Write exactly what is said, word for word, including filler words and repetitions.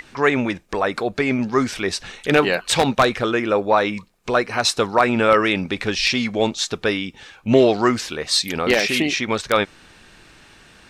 agreeing with Blake or being ruthless in a yeah. Tom Baker Leela way. Blake has to rein her in because she wants to be more ruthless. You know, yeah, she, she she wants to go in.